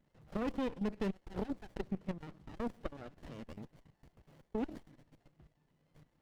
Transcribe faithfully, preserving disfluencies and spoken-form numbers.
Heute mit dem grundsätzlichen Thema Ausdauertraining. Und